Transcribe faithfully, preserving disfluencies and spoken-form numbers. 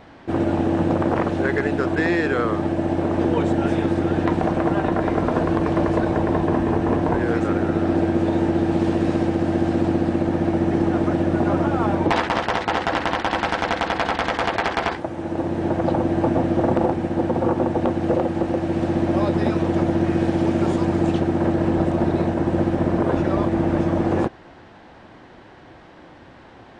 Mira qué lindo tiro. Uy, se la dio, se la dio.